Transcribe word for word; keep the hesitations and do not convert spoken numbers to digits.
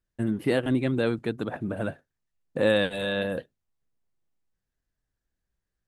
في اغاني جامده قوي بجد بحبها لها. آه